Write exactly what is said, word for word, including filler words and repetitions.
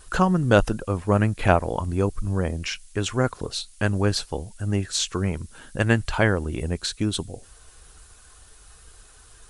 A common method of running cattle on the open range is reckless and wasteful in the extreme and entirely inexcusable.